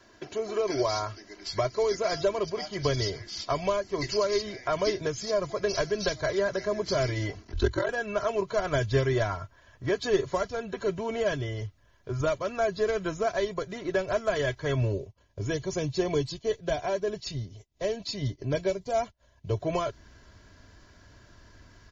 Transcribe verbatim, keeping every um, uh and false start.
tunzurarwa ba kawai za a jamar burki ba ne, amma kyautuwa ya yi a mai nasihar faɗin abin da ka iya haɗa kan mutane. Jakadan na Amurka a Najeriya ya ce fatan duka duniya ne zaben Najeriya da za a yi baɗi idan Allah ya kai mu zai kasance mai cike da adalci, 'yanci, nagarta da kuma